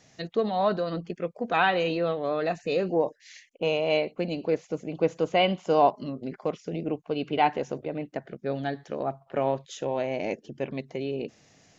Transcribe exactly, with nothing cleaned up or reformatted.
nel tuo modo, non ti preoccupare, io la seguo. E quindi in questo, in questo senso mh, il corso di gruppo di Pilates ovviamente ha proprio un altro approccio e ti permette di